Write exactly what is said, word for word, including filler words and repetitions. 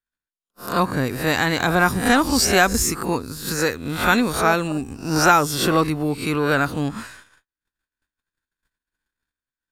אוקיי, אבל אנחנו כן אוכלוסייה בסיכון, שזה נשמע לי בכלל מוזר, זה שלא דיברו, כאילו, אנחנו...